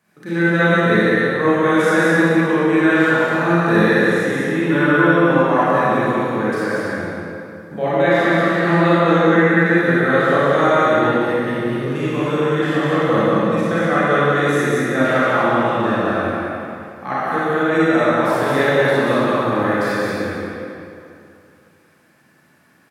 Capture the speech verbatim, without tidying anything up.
তিনি দাবিতে propel sizeable কর্মীরা সপ্তাহান্তে সিসি মেরুল ও পার্থে বিক্ষোভ করে যাচ্ছেন। বন্যায় সাতষট্টি হামলার পরিপ্রেক্ষিতে ফেডারেল সরকার এবং একটি ইহুদি কমিউনিটি সংগঠন মিস্টার কার্টারকে সিসিতে আসার আমন্ত্রণ জানায়। আট ফেব্রুয়ারি তার অস্ট্রেলিয়ায় পৌঁছানোর কথা রয়েছে ছিল।